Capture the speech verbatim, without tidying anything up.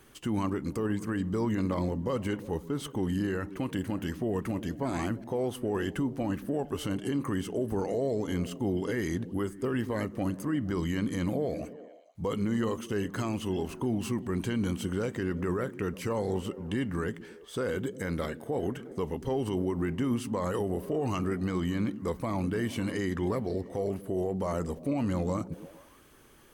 two hundred thirty-three billion dollars budget for fiscal year twenty twenty-four twenty-five calls for a two point four percent increase overall in school aid, with thirty-five point three billion dollars in all. But New York State Council of School Superintendents Executive Director Charles Diedrich said, and I quote, "The proposal would reduce by over four hundred million dollars the foundation aid level called for by the formula."